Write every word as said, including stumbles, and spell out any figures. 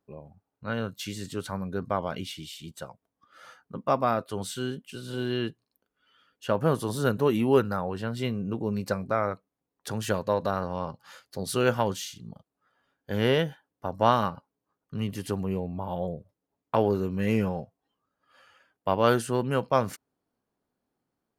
咯。那其实就常常跟爸爸一起洗澡，那爸爸总是就是小朋友总是很多疑问啊，我相信如果你长大从小到大的话，总是会好奇嘛。诶，爸爸，你的怎么有毛啊？我的没有。爸爸会说没有办法。